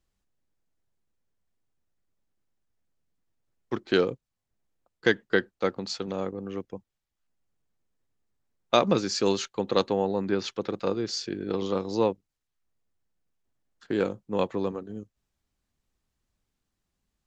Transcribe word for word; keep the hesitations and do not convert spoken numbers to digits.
Porquê? O que é, que que é que está a acontecer na água no Japão? Ah, mas e se eles contratam holandeses para tratar disso? E eles já resolvem. Yeah, não há problema nenhum.